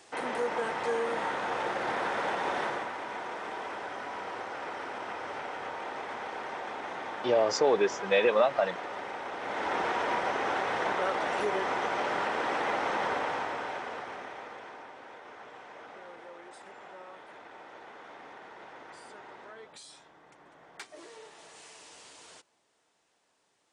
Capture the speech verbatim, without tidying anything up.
can go back toいや、そうですね。でもなんかね、